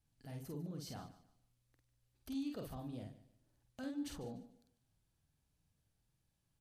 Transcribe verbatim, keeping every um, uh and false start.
来做默想。第一个方面，恩宠